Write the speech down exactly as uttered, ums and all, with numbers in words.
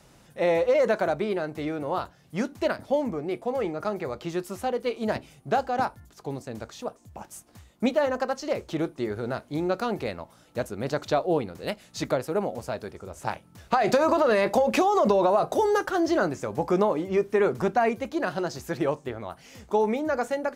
えー、A だから B なんていうのは言ってない。本文にこの因果関係は記述されていない。だからこの選択肢は×みたいな形で切るっていう風な因果関係のやつめちゃくちゃ多いのでね、しっかりそれも押さえといてください。はい、ということでね、こう今日の動画はこんな感じなんですよ。僕の言ってる具体的な話するよっていうのは。こうみんなが選択